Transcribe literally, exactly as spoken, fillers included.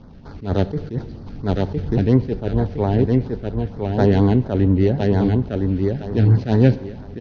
naratif ya, naratif ya. Ada yang sifatnya slide, ada yang sifatnya slide, tayangan salin dia, tayangan salin dia, yang saya